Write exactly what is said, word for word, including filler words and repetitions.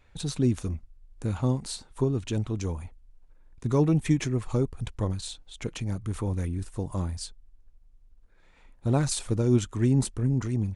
Let us leave them, their hearts full of gentle joy, the golden future of hope and promise stretching out before their youthful eyes. Alas for those green spring dreaming,